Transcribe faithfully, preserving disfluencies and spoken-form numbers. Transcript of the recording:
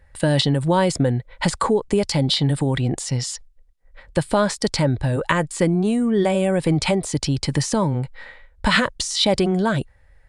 version of Wiseman has caught the attention of audiences. The faster tempo adds a new layer of intensity to the song, perhaps shedding light